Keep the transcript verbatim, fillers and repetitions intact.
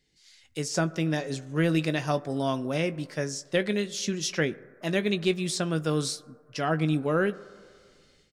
is something that is really going to help a long way, because they're going to shoot it straight and they're going to give you some of those jargony words